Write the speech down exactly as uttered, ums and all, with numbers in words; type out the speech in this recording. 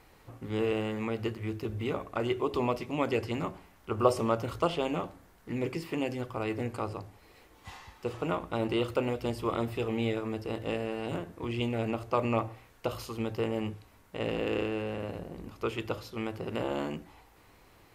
المهم التربيه الطبيه غادي اوتوماتيكمون غادي يعطينا البلاصه ما تنختارش انا المركز فين غادي نقرا اذا كازا. اتفقنا عندي اخترنا مثلا سواء انفيرميير مثلا آه وجينا هنا اخترنا تخصص مثلا آه نختار شي تخصص مثلا